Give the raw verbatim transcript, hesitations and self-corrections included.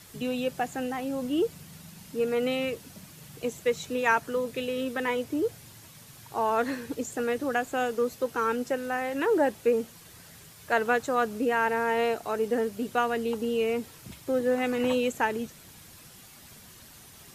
Video ये पसंद आई होगी। ये मैंने स्पेशली आप लोगों के लिए ही बनाई थी और इस समय थोड़ा सा दोस्तों काम चल रहा है ना घर पे, करवा चौथ भी आ रहा है और इधर दीपावली भी है, तो जो है मैंने ये सारी